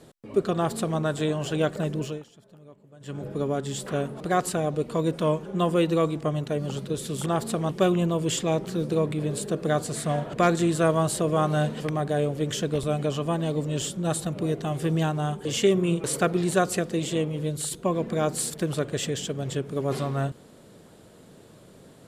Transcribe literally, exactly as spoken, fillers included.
Wykonawca ma nadzieję, że jak najdłużej jeszcze w tym roku będzie mógł prowadzić te prace, aby koryto nowej drogi, pamiętajmy, że to jest wykonawca, ma zupełnie nowy ślad drogi, więc te prace są bardziej zaawansowane, wymagają większego zaangażowania, również następuje tam wymiana ziemi, stabilizacja tej ziemi, więc sporo prac w tym zakresie jeszcze będzie prowadzone.